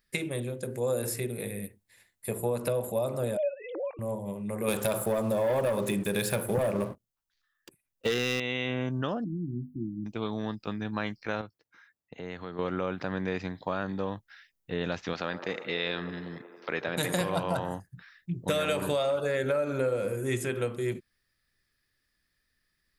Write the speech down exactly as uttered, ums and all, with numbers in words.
Dime, yo te puedo decir eh, qué juego he estado jugando y no, no lo estás jugando ahora o te interesa jugarlo. Eh, no, no, no, te juego un montón de Minecraft, eh, juego LOL también de vez en cuando, eh, lastimosamente, em, por ahí también tengo Todos una, los un- jugadores de LOL lo- dicen lo mismo.